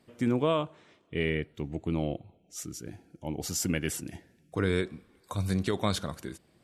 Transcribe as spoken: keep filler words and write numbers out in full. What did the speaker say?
っていうのが、えー、っと、僕の、そうですね、あの、おすすめですね。これ、完全に共感しかなくてです。